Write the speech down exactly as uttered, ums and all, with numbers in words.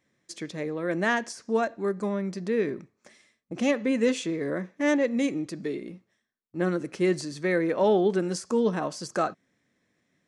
Mister Taylor, and that's what we're going to do. It can't be this year, and it needn't to be. None of the kids is very old, and the schoolhouse has got